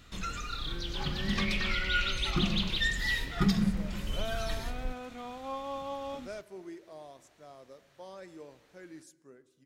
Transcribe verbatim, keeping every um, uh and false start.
Therefore we ask now that by your Holy Spirit